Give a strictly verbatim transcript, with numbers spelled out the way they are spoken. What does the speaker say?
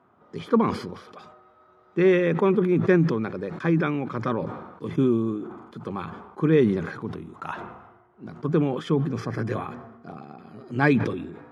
で一晩過ごすと。でこの時にテントの中で怪談を語ろうというちょっとまあクレイジーなことというか、とても正気の沙汰ではないという